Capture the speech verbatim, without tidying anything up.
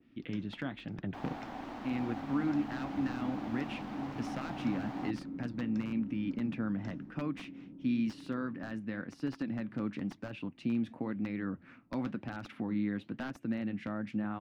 a distraction, end quote. And with Bruin out now, Rich Bisaccia is has been named the interim head coach. He served as their assistant head coach and special teams coordinator over the past four years, but that's the man in charge now.